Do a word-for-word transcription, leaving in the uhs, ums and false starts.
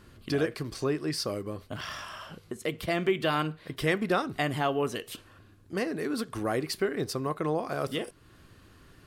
Did know. it completely sober. It can be done. It can be done. And how was it? Man, it was a great experience. I'm not going to lie. I th- yeah.